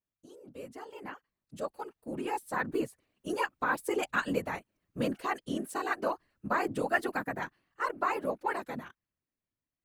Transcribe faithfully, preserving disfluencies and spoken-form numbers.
ᱤᱧ ᱵᱮᱡᱟᱨ ᱞᱮᱱᱟ ᱡᱚᱠᱷᱚᱱ ᱠᱩᱨᱤᱭᱟᱨ ᱥᱟᱨᱵᱷᱤᱥ ᱤᱧᱟᱹᱜ ᱯᱟᱨᱥᱮᱞᱮ ᱟᱫ ᱞᱮᱫᱟᱭ, ᱢᱮᱱᱠᱷᱟᱱ ᱤᱧ ᱥᱟᱞᱟᱜ ᱫᱚ ᱵᱟᱭ ᱡᱳᱜᱟᱡᱳᱜ ᱟᱠᱟᱫᱟ ᱟᱨ ᱵᱟᱭ ᱨᱚᱯᱚᱲ ᱟᱠᱟᱱᱟ ᱾